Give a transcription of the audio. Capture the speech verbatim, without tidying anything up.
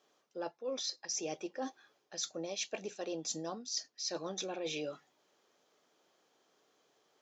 La pols asiàtica es coneix per diferents noms segons la regió.